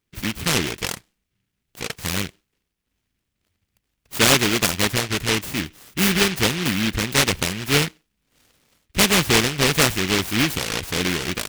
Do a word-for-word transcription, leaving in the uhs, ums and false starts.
一跳也掉，走开了。小姐姐打开窗户透气，一边整理一团糟的房间。她在水龙头下洗过洗手，手里有一把